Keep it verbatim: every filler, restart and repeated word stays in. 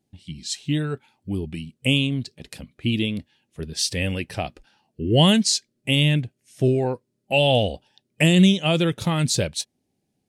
he's here, will be aimed at competing for the Stanley Cup once and for all. Any other concepts